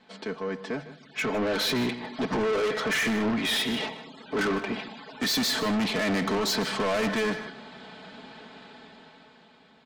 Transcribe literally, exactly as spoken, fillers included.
de heute. Je vous remercie de pouvoir être chez vous ici aujourd'hui. Es ist für mich eine große Freude,